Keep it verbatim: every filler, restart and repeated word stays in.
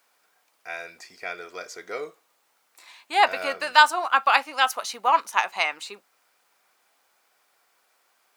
and he kind of lets her go. Yeah, because um, that's all. But I think that's what she wants out of him. She.